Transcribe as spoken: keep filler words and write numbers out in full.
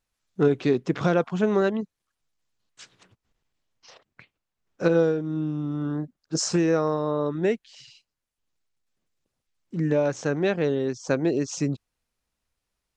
Ok, t'es prêt à la prochaine, mon ami? Euh, c'est un mec, il a sa mère et sa mère, et c'est une